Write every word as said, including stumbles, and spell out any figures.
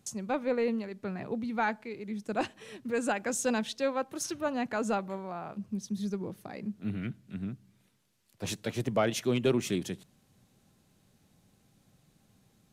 vlastně bavili, měli plné obýváky, i když teda byl zákaz se navštěvovat, prostě byla nějaká zábava a myslím si, že to bylo fajn. Mm-hmm, mm-hmm. Takže, takže ty balíčky oni doručili předtím.